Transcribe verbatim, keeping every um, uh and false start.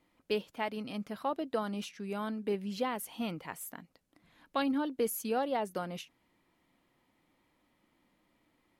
بهترین انتخاب دانشجویان به ویژه از هند هستند. با این حال بسیاری از دانش